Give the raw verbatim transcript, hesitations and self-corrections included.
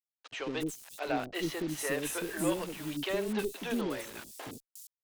perturbé à la S N C F lors du week-end de Noël.